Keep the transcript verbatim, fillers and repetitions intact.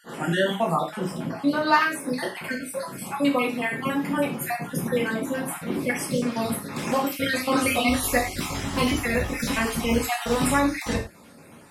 反正办法特殊。In the last week, we went here one point exactly items, interesting ones, one thing on the base that and the and the one